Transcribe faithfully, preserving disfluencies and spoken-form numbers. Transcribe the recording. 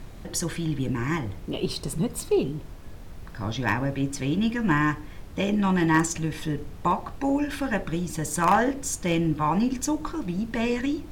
So viel wie Mehl. Ja, ist das nicht zu viel? Du kannst ja auch ein bisschen weniger nehmen. Dann noch einen Esslöffel Backpulver, eine Prise Salz, dann Vanillezucker, Weinbeere,